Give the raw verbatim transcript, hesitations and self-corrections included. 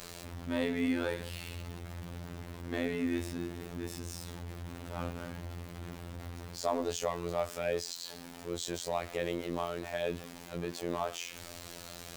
maybe like, maybe this is, this is, I don't know. Some of the struggles I faced was just like getting in my own head a bit too much.